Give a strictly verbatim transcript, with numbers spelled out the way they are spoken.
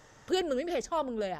เพื่อนมึงไม่มีใครชอบมึงเลยอะ